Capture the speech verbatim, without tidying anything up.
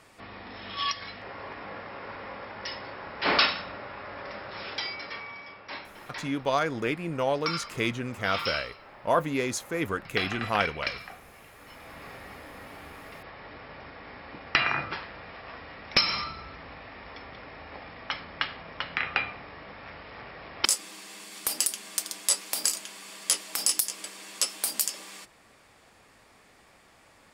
Brought to you by Lady Norland's Cajun Cafe, R V A's favorite Cajun hideaway.